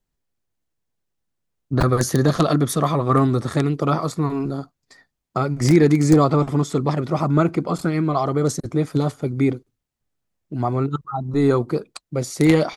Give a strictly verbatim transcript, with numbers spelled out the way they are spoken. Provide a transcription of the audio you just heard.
ده بس اللي دخل قلبي بصراحه الغرام ده. تخيل انت رايح اصلا آه، جزيره، دي جزيره يعتبر في نص البحر، بتروحها بمركب اصلا يا اما العربيه، بس تلف لفه كبيره ومعمول لها معديه وكده. بس هي